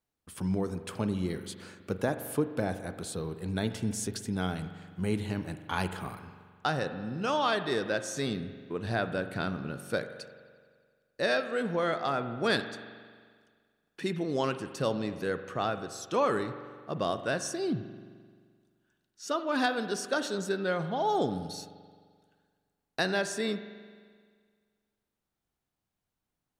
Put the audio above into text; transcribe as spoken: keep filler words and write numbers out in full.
for more than twenty years, but that foot bath episode in nineteen sixty-nine made him an icon. I had no idea that scene would have that kind of an effect. Everywhere I went, people wanted to tell me their private story about that scene. Some were having discussions in their homes, and that scene